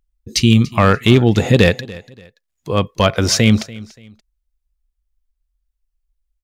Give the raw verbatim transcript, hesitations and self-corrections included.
team are able to hit it, but, but at the same time,